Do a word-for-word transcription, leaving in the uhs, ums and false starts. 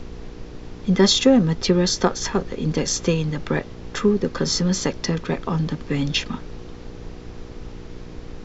Industrial and materials stocks helped the index stay in the black though the consumer sector dragged on the benchmark.